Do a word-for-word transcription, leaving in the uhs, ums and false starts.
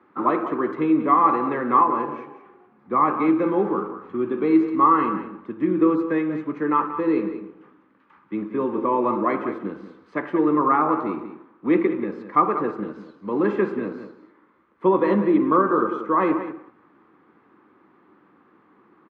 like to retain God in their knowledge, God gave them over to a debased mind to do those things which are not fitting, being filled with all unrighteousness, sexual immorality, wickedness, covetousness, maliciousness, full of envy, murder, strife,